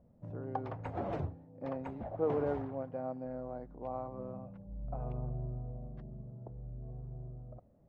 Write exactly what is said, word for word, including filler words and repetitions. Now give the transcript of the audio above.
through, and you put whatever you want down there, like lava, um,